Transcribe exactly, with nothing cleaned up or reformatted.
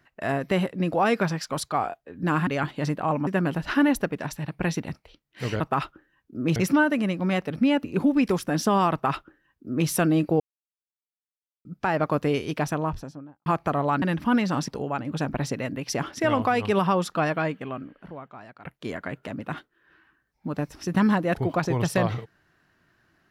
te, niin kuin aikaiseksi, koska Nähdiä ja sitten Alma sitä mieltä, että hänestä pitäisi tehdä presidentti. Okay. Tota, mistä mä jotenkin niin kuin miettinyt, mieti huvitusten saarta, missä on niin kuin päiväkoti-ikäisen lapsen sun hattarallaan. Hänen faninsa on sitten vaan niin kuin sen presidentiksi. Ja siellä no, on kaikilla no. hauskaa ja kaikilla on ruokaa ja karkkia ja kaikkea mitä. Mutta sitten mä en tiedä, kuka Kuulostaa sitten sen...